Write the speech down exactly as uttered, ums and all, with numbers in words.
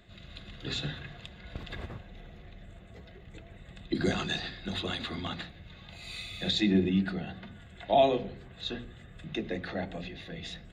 Yes, sir. You're grounded. No flying for a month. Now see to the Ikran. All of them. Sir, get that crap off your face.